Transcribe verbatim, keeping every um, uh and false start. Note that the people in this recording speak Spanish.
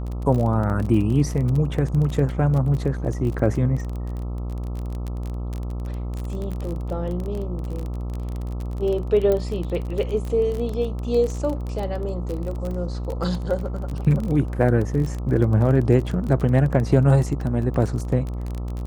como a dividirse en muchas, muchas ramas, muchas clasificaciones. Sí, totalmente. Eh, pero sí, re- re- este D J Tiesto claramente lo conozco. Uy, claro, ese es de los mejores. De hecho, la primera canción, no sé si también le pasó a usted,